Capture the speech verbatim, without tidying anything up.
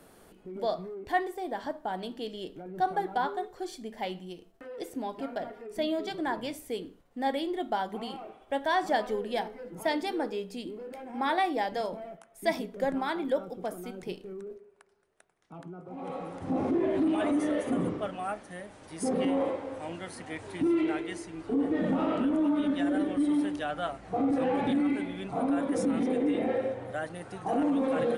वो ठंड से राहत पाने के लिए कंबल पाकर खुश दिखाई दिए। इस मौके पर संयोजक नागेश सिंह, नरेंद्र बागड़ी, प्रकाश जाजोड़िया, संजय मजेजी, माला यादव सहित गणमान्य लोग उपस्थित थे। हमारी संस्था जो परमार्थ है, जिसके फाउंडर सेक्रेटरी नागेश सिंह जी हैं, लगभग ग्यारह वर्षों से ज़्यादा हम लोग यहाँ पे विभिन्न प्रकार के सांस्कृतिक, राजनीतिक, धार्मिक कार्यक्रम